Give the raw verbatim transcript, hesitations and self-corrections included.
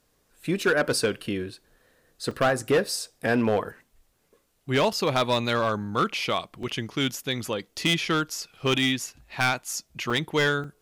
future episode cues, surprise gifts, and more. We also have on there our merch shop, which includes things like t-shirts, hoodies, hats, drinkware,